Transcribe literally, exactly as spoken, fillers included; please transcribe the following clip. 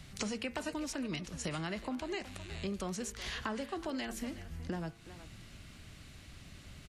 Entonces, ¿qué pasa con los alimentos? Se van a descomponer. Entonces, al descomponerse, la bacteria